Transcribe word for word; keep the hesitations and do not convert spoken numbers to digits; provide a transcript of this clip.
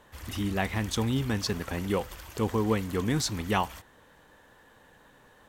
提来看中医门诊的朋友，都会问有没有什么药。